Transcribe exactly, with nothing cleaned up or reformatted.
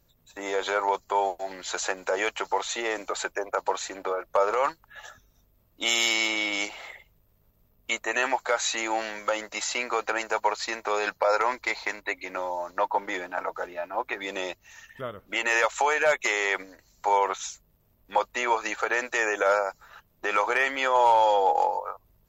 Sí, ayer votó un sesenta y ocho por ciento, setenta por ciento del padrón, y, y tenemos casi un veinticinco a treinta por ciento del padrón que es gente que no, no convive en la localidad, ¿no? Que viene, claro. viene de afuera, que por motivos diferentes de la de los gremios